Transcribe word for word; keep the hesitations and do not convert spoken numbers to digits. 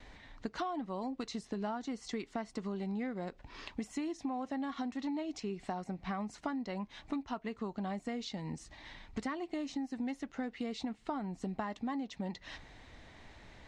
The Carnival, which is the largest street festival in Europe, receives more than one hundred eighty thousand pounds funding from public organisations, but allegations of misappropriation of funds and bad management